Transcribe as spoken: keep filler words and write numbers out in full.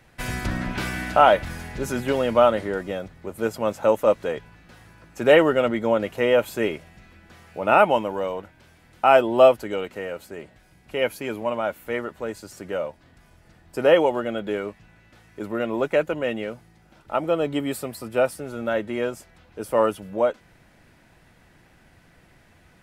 Hi, this is Julian Bonner here again with this month's health update. Today we're going to be going to K F C. When I'm on the road, I love to go to K F C. K F C is one of my favorite places to go. Today what we're going to do is we're going to look at the menu. I'm going to give you some suggestions and ideas as far as what